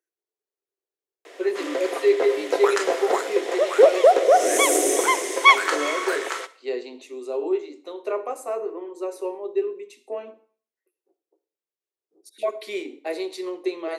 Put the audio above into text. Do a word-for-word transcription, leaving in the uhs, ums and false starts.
Por exemplo, pode ser que a gente chegue num ponto que a gente parece que a gente usa hoje estão ultrapassadas. Vamos usar só o modelo Bitcoin. Só que a gente não tem mais